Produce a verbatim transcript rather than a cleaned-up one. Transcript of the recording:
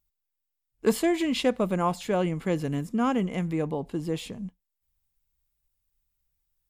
The surgeonship of an Australian prison is not an enviable position.